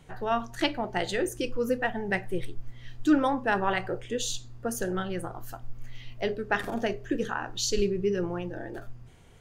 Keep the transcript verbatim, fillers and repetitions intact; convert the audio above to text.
très contagieuse qui est causée par une bactérie. Tout le monde peut avoir la coqueluche, pas seulement les enfants. Elle peut par contre être plus grave chez les bébés de moins d'un an.